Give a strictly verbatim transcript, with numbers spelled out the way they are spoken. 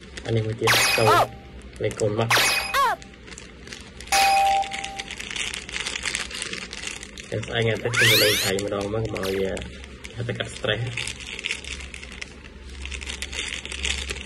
anh em kia câu lên con mắt anh em thích cái này thầy mà đo mất mọi tất cả stress